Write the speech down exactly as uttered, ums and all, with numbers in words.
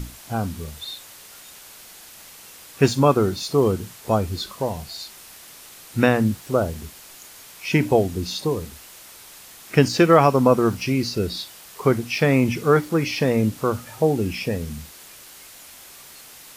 Ambrose. His mother stood by his cross. Men fled. She boldly stood. Consider how the mother of Jesus could change earthly shame for holy shame.